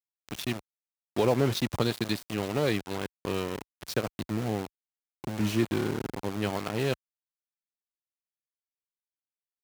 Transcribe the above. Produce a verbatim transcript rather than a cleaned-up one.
possible. Ou alors même s'ils prenaient ces décisions-là, ils vont être euh, assez rapidement obligés de revenir en arrière.